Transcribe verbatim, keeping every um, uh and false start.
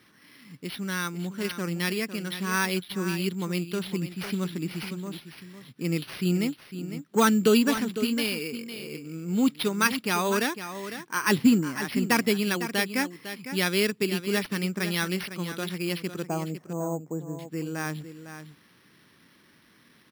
Es una mujer extraordinaria que nos ha hecho vivir momentos felicísimos, felicísimos en el cine. Cuando ibas al cine, eh, mucho más que ahora, a, al cine, a sentarte allí en la butaca y a ver películas tan entrañables como todas aquellas que protagonizó pues desde las